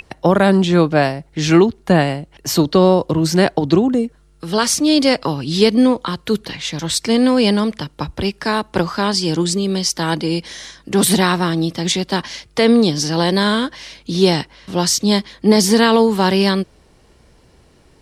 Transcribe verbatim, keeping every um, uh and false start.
oranžové, žluté. Jsou to různé odrůdy? Vlastně jde o jednu a tutéž rostlinu, jenom ta paprika prochází různými stády dozrávání, takže ta temně zelená je vlastně nezralou variantou.